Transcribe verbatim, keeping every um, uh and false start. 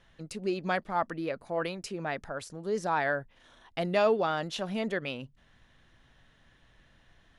to leave my property according to my personal desire, and no one shall hinder me.